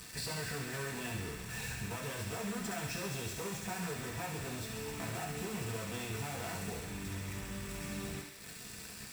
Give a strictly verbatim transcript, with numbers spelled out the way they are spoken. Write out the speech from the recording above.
Senator Mary Landrieu. But as Doug Mouton shows us, those primary Republicans are not pleased about being called out for.